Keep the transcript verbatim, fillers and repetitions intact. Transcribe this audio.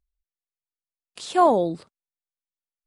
Kjol.